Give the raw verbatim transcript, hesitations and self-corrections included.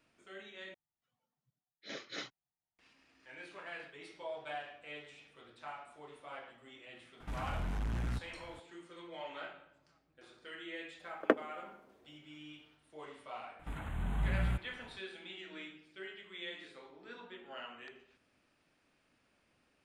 thirty edge. And this one has baseball bat edge for the top, forty-five degree edge for the bottom. Same holds true for the walnut. There's a thirty edge top and bottom, B B forty-five. You can have some differences immediately. thirty degree edge is a little bit rounded.